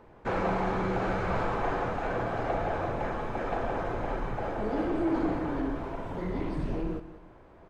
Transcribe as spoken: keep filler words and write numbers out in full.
Ladies and gentlemen, the next train